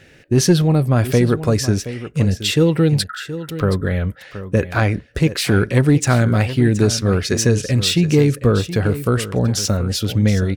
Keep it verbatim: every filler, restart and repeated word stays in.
This is one of my this favorite places my favorite in a children's, in a children's program, program that I picture that I every picture time I hear this verse. It says, and she gave birth to her firstborn son. This was Mary.